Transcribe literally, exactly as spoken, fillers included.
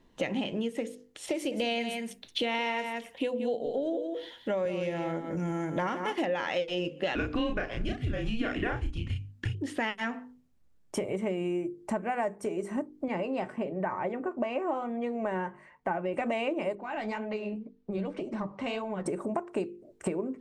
chẳng hạn như sexy dance, jazz, khiêu vũ, rồi uh, đó các thể loại cả. Là cơ bản nhất thì là như vậy đó. Thì chị thích sao? Chị thì thật ra là chị thích nhảy nhạc hiện đại giống các bé hơn, nhưng mà tại vì các bé nhảy quá là nhanh đi, nhiều lúc chị học theo mà chị không bắt kịp, kiểu